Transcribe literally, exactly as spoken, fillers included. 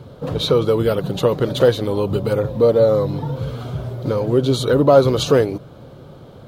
It shows that we got to control penetration a little bit better. But, um, you know, we're just, everybody's on a string.